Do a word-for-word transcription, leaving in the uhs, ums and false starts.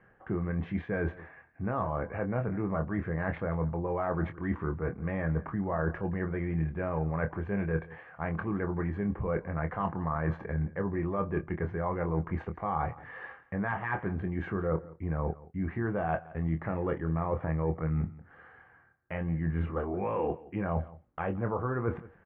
to him, and she says, no, it had nothing to do with my briefing. Actually, I'm a below-average briefer, but man, the pre-wire told me everything I needed to know. And when I presented it, I included everybody's input, and I compromised, and everybody loved it because they all got a little piece of the pie. And that happens, and you sort of, you know, you hear that, and you kind of let your mouth hang open, and you're just like, whoa, you know, I'd never heard of it.